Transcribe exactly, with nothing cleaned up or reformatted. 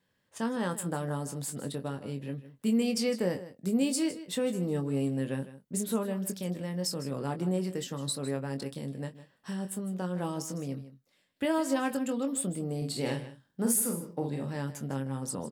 Sen hayatından razı mısın acaba Evrim? Dinleyiciye de, dinleyici şöyle dinliyor bu yayınları. Bizim sorularımızı kendilerine soruyorlar. Dinleyici de şu an soruyor bence kendine. Hayatımdan razı mıyım? Biraz yardımcı olur musun dinleyiciye? Nasıl oluyor hayatından razı olmak?